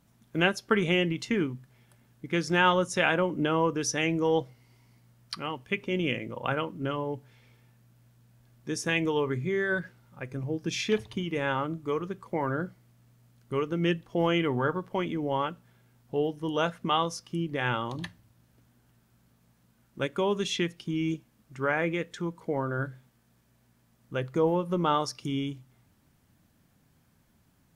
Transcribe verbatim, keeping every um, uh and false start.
And that's pretty handy too, because now let's say I don't know this angle. I'll pick any angle. I don't know this angle over here. I can hold the shift key down, go to the corner, go to the midpoint or wherever point you want, hold the left mouse key down, let go of the shift key, drag it to a corner, let go of the mouse key,